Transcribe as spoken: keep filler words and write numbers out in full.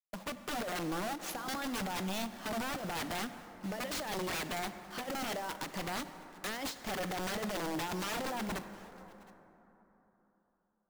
ಹುಟ್ಟುಗಳನ್ನು ಸಾಮಾನ್ಯವಾದ ಹಗುರವಾದ ಬಲಶಾಲಿಯಾದ ಹರ್ಮರ ಅಥವಾ ಆಶ್ ಥರದ ಮರಗಳಿಂದ ಮಾಡಲಾಗಿರುತ್ತದೆ.